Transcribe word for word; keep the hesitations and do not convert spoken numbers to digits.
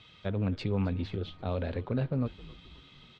Era un archivo malicioso. Ahora, ¿recuerdas cuando